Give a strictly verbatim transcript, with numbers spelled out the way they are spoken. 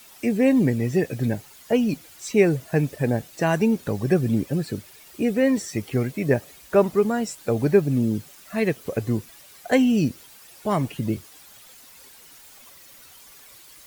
Event manager ꯑꯗꯨꯅ ꯑꯩ ꯁꯦꯜ ꯍꯟꯊꯅ ꯆꯥꯗꯤꯡ ꯇꯧꯒꯗꯕꯅꯤ ꯑꯃꯁꯨꯡ ꯏꯚꯦꯟꯠ ꯁꯦꯀ꯭ꯌꯣꯔꯤꯇꯤꯗ ꯀꯝꯄ꯭ꯔꯣꯃꯥꯏꯁ ꯇꯧꯒꯗꯕꯅꯤ ꯍꯥꯏꯔꯛꯄ ꯑꯗꯨ ꯑꯩ ꯄꯥꯝꯈꯤꯗꯦ ꯫